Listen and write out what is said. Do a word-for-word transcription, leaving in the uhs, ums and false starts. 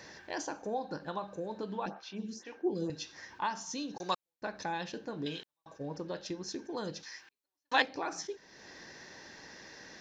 Essa conta é uma conta do ativo circulante, assim como a conta caixa também é uma conta do ativo circulante. Vai classificar